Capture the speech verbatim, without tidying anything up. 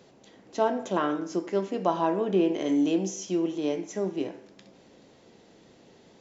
John Clang Zulkifli Baharudin and Lim Swee Lian Sylvia